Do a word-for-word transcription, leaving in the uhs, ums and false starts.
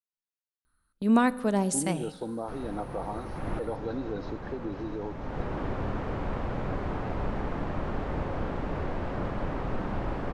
You mark what I Soumise à say. son mari en apparence, elle organise un secret de jeux érotiques.